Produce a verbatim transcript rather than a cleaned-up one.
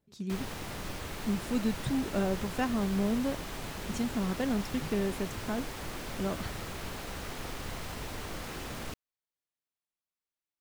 Équilibre. Il faut de tout euh, pour faire un monde. Tiens, ça me rappelle un truc, euh, cette phrase. Alors...